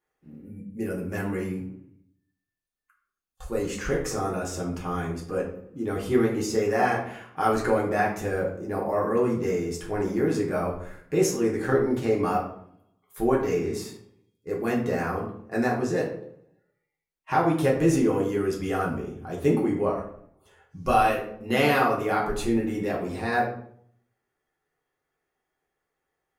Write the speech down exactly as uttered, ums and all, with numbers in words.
you know, the memory plays tricks on us sometimes. But, you know, hearing you say that, I was going back to, you know, our early days twenty years ago. Basically, the curtain came up four days, it went down, and that was it. How we kept busy all year is beyond me. I think we were. But now the opportunity that we have